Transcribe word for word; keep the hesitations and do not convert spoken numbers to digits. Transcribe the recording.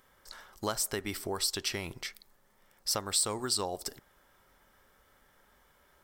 lest they be forced to change. Some are so resolved